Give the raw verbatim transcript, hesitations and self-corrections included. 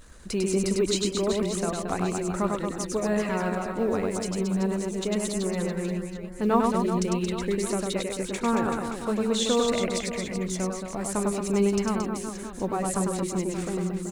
Duties into which he brought himself by his improvidence were, however, always to him matters of jest and raillery, and often indeed proved subjects of triumph, for he was sure to extricate himself by some of his many talents, or by some of his many friends.